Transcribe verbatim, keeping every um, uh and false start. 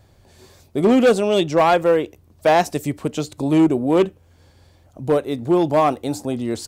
The glue doesn't really dry very fast if you put just glue to wood, but it will bond instantly to your skin.